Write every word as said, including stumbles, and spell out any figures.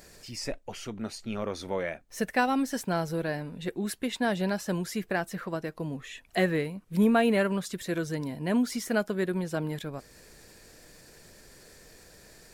se osobnostního rozvoje. Setkáváme se s názorem, že úspěšná žena se musí v práci chovat jako muž. Evy vnímají nerovnosti přirozeně, nemusí se na to vědomě zaměřovat.